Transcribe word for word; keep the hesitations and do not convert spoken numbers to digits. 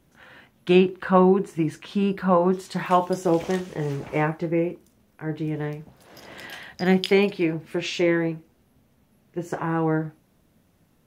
gate codes, these key codes to help us open and activate our D N A. And I thank you for sharing this hour